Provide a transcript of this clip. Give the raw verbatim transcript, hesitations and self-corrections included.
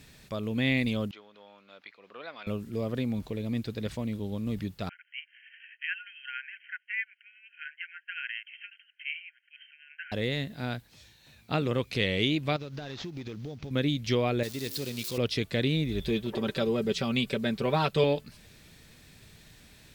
Pallomeni oggi ho avuto un piccolo problema, lo, lo avremo in collegamento telefonico con noi più tardi. E allora nel frattempo andiamo a dare, ci sono tutti, possono andare? Ah, allora ok, vado a dare subito il buon pomeriggio al direttore Nicolò Ceccarini, direttore di Tutto Mercato Web. Ciao Nick, ben trovato.